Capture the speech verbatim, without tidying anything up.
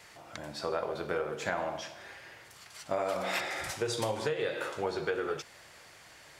And so that was a bit of a challenge. Uh, this mosaic was a bit of a